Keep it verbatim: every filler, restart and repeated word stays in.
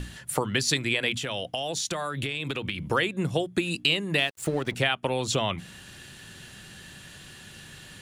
for missing the N H L All-Star game. It'll be Braden Holtby in net for the Capitals on